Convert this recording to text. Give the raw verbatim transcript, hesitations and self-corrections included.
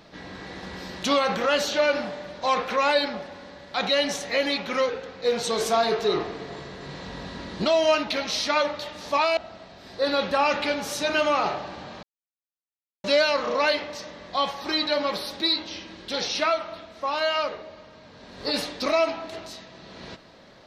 to aggression or crime against any group in society. No one can shout fire in a darkened cinema. Their right of freedom of speech to shout fire is trumped